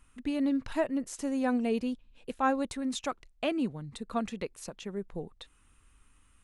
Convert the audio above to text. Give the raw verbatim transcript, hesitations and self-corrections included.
It would be an impertinence to the young lady if I were to instruct anyone to contradict such a report.